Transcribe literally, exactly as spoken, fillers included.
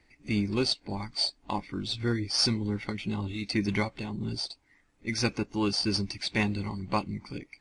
The list box offers very similar functionality to the drop-down list, except that the list isn't expanded on a button click.